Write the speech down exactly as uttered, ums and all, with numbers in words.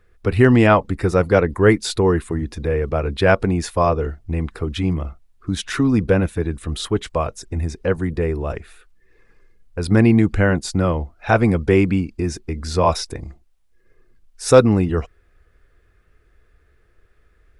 But hear me out, because I've got a great story for you today about a Japanese father named Kojima, who's truly benefited from SwitchBots in his everyday life. As many new parents know, having a baby is exhausting. Suddenly, you're